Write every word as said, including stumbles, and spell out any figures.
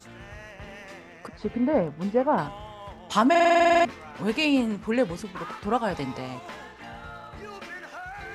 그치. 근데 문제가 밤에 외계인 본래 모습으로 돌아가야 된대.